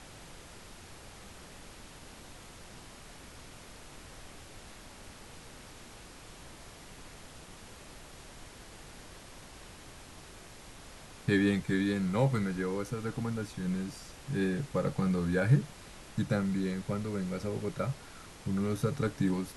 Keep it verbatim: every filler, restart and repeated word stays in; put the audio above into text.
Qué bien, qué bien. No, pues me llevo esas recomendaciones eh, para cuando viaje y también cuando vengas a Bogotá. Uno de los atractivos